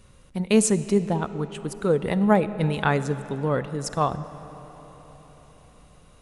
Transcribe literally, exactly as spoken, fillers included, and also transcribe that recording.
And Asa did that which was good and right in the eyes of the Lord his God.